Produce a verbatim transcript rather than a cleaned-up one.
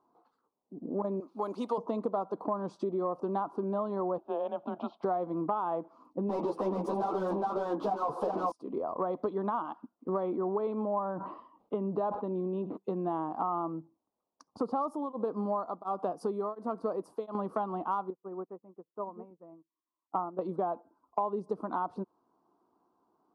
when when people think about the corner studio, or if they're not familiar with it, and if they're just driving by, and they just think it's another another general fitness studio, right? But you're not, right? You're way more in depth and unique in that. Um, so tell us a little bit more about that. So you already talked about it's family friendly, obviously, which I think is so amazing, um, that you've got all these different options.